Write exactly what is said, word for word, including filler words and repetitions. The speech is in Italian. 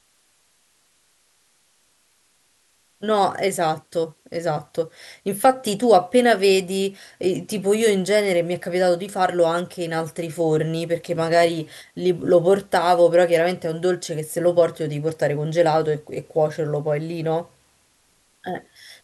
No, esatto, esatto. Infatti tu appena vedi, eh, tipo io in genere mi è capitato di farlo anche in altri forni, perché magari li- lo portavo, però chiaramente è un dolce che se lo porti lo devi portare congelato e, e cuocerlo poi lì, no? Eh.